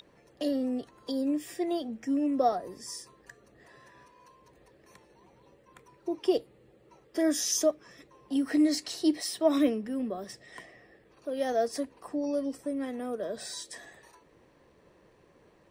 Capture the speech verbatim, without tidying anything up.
and infinite Goombas. Okay, there's so, you can just keep spawning Goombas. So yeah, that's a cool little thing I noticed.